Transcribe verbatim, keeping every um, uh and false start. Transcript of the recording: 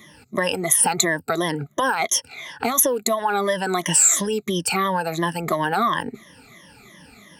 right in the center of Berlin. But I also don't want to live in like a sleepy town where there's nothing going on.